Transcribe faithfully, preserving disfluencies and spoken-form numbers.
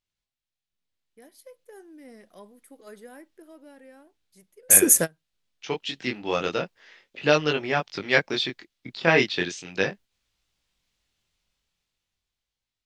Gerçekten mi? Aa, bu çok acayip bir haber ya. Ciddi misin Evet. sen? Çok ciddiyim bu arada. Planlarımı yaptım. Yaklaşık iki ay içerisinde